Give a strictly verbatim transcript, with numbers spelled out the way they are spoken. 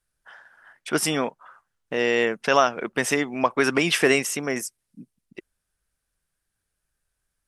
Tipo assim, ó, é, sei lá, eu pensei uma coisa bem diferente, assim, mas